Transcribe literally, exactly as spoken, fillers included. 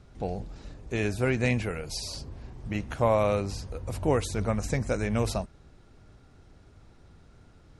is very dangerous because, of course, they're going to think that they know something.